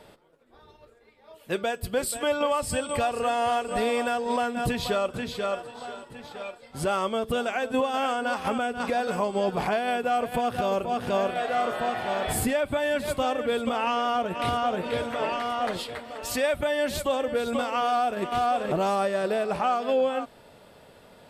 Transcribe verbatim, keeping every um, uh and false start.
ثبت باسم الوصل كرار دين الله انتشر زامط العدوان احمد قالهم بحيدر فخر سيفه يشطر بالمعارك سيفه يشطر بالمعارك رايه للحق